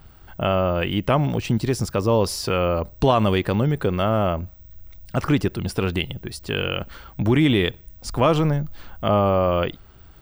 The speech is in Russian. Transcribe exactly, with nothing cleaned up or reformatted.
И там очень интересно сказалась плановая экономика на открытии этого месторождения. То есть бурили скважины,